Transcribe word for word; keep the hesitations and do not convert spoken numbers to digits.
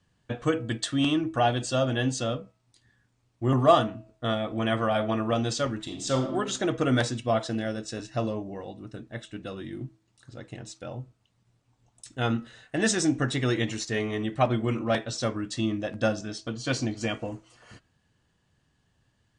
put between private sub and end sub will run uh, whenever I want to run this subroutine. So we're just going to put a message box in there that says hello world with an extra W because I can't spell. Um, and this isn't particularly interesting, and you probably wouldn't write a subroutine that does this, but it's just an example.